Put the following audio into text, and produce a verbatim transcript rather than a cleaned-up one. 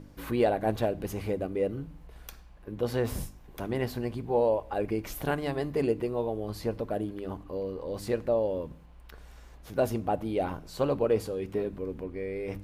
Fui a la cancha del P S G también. Entonces también es un equipo al que extrañamente le tengo como cierto cariño o, o cierto, cierta simpatía. Solo por eso, ¿viste? Por, porque